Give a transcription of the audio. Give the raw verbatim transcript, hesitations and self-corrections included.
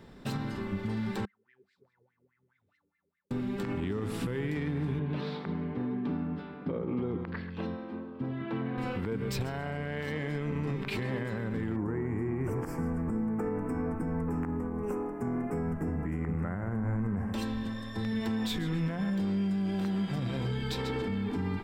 Your face, a look that time can't erase. Be mine tonight.